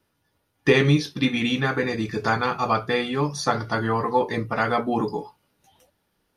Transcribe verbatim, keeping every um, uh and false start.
Temis pri virina benediktana abatejo Sankta Georgo en Praga burgo.